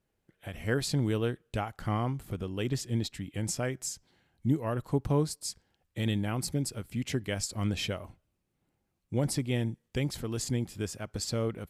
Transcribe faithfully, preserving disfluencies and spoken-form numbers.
at harrison wheeler dot com for the latest industry insights, new article posts, and announcements of future guests on the show. Once again, thanks for listening to this episode of